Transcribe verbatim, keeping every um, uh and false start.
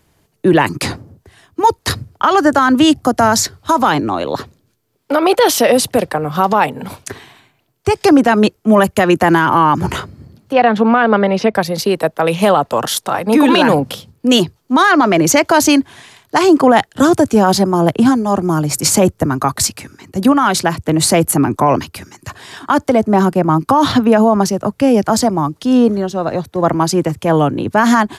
Ylänkö. Mutta aloitetaan viikko taas havainnoilla. No mitä se Ösperkan on havainnut? Tiedätkö mitä mi- mulle kävi tänä aamuna? Tiedän, sun maailma meni sekaisin siitä, että oli helatorstai, niin kuin minunkin. Niin, maailma meni sekaisin. Lähin kuule rautatieasemalle ihan normaalisti seitsemän kaksikymmentä. Juna olisi lähtenyt seitsemän kolmekymmentä. Ajattelin, että menen hakemaan kahvia. Huomasin, että okei, että asema on kiinni. No se johtuu varmaan siitä, että kello on niin vähän.